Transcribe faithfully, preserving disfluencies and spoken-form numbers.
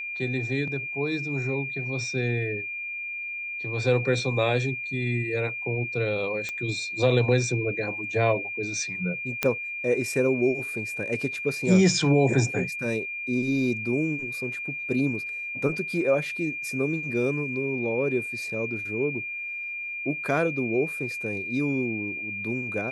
que ele veio depois do jogo que você que você era um personagem que era contra, eu acho que os, os alemães da Segunda Guerra Mundial, alguma coisa assim, né? Então, é, esse era o Wolfenstein. É que é tipo assim, ó. Isso, Wolfenstein. Wolfenstein e Doom são tipo primos. Tanto que eu acho que, se não me engano, no lore oficial do jogo, o cara do Wolfenstein e o, o Doom